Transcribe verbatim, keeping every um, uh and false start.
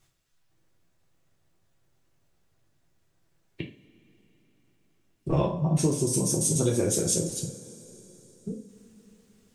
そうそうそうそうそう、それそれそれそれそれ。